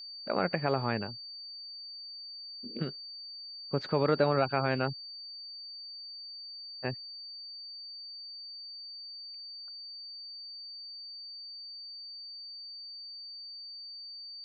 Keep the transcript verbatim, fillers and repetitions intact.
তেমন একটা খেলা হয় না। হুম, খোঁজ খবরও তেমন রাখা হয় না। হ্যাঁ,